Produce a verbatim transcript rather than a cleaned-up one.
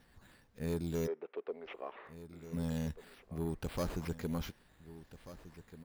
לדתות המזרח, והוא תפס את זה כמשהו, והוא תפס את זה כמשהו